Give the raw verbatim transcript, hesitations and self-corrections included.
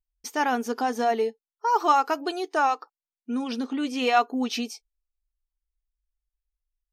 Ресторан заказали. Ага, как бы не так. Нужных людей окучить.